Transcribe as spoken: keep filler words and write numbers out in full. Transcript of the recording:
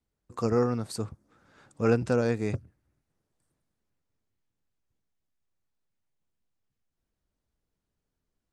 قرروا نفسهم، ولا انت رأيك ايه؟